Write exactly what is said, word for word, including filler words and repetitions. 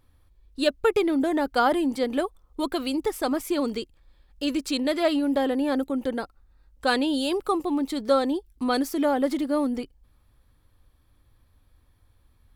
ఎప్పటినుండో నా కారు ఇంజిన్లో ఒక వింత సమస్య ఉంది. ఇది చిన్నదే అయ్యుండాలని అనుకుంటున్నా, కానీ ఏం కొంప ముంచుద్దో అని మనసులో అలజడిగా ఉంది.